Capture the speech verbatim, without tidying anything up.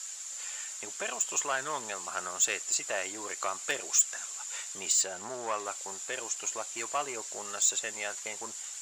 Niin perustuslain ongelmahan on se, että sitä ei juurikaan perustella missään muualla kuin perustuslakivaliokunnassa sen jälkeen, kun